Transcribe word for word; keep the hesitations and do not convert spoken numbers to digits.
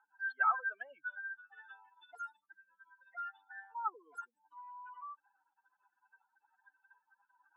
E água também?